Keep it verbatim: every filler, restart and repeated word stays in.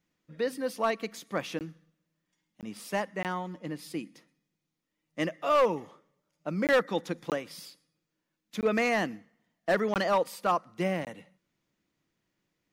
businesslike expression, and he sat down in a seat. And oh, a miracle took place. To a man, everyone else stopped dead.